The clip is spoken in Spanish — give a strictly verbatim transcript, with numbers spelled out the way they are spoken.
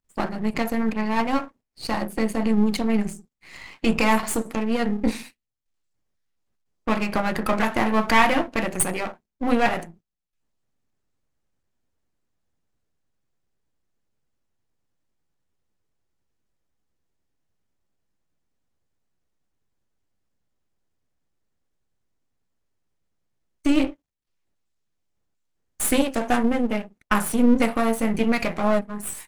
cuando tenés que hacer un regalo, ya se sale mucho menos y queda súper bien. Porque como que compraste algo caro, pero te salió muy barato. Sí, sí, totalmente. Así dejo de sentirme que pago de más.